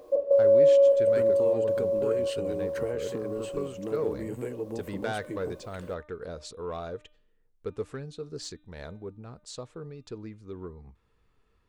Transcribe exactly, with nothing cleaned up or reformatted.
I wished to make a call of importance in the neighborhood and proposed going, to be back by the time Doctor S. arrived, but the friends of the sick man would not suffer me to leave the room.